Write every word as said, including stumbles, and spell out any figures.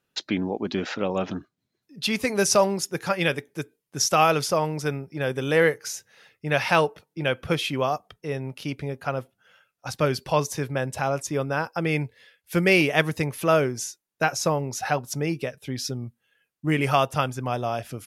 It's been what we do for a living. Do you think the songs, the you know, the, the the style of songs and, you know, the lyrics, you know, help, you know, push you up in keeping a kind of, I suppose, positive mentality on that? I mean, for me, Everything Flows, that song's helped me get through some really hard times in my life of